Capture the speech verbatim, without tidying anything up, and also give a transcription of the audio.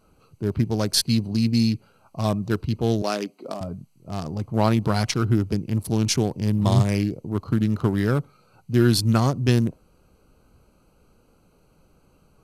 There are people like Steve Levy. Um, there are people like uh, uh, like Ronnie Bratcher who have been influential in my recruiting career. There's not been